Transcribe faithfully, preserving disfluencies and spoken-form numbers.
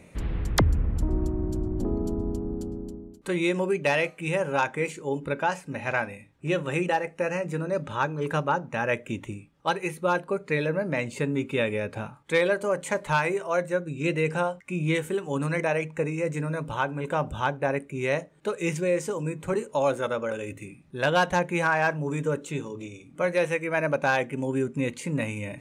तो ये movie direct की है राकेश ओम प्रकाश मेहरा ने। ये वही डायरेक्टर हैं जिन्होंने भाग मिल्खा भाग डायरेक्ट की थी और इस बात को ट्रेलर में मेंशन भी किया गया था। ट्रेलर तो अच्छा था ही, और जब ये देखा कि ये फिल्म उन्होंने डायरेक्ट करी है जिन्होंने भाग मिल्खा भाग डायरेक्ट की है, तो इस वजह से उम्मीद थोड़ी और ज्यादा बढ़ गई थी। लगा था कि हाँ यार मूवी तो अच्छी होगी, पर जैसे कि मैंने बताया कि मूवी उतनी अच्छी नहीं है।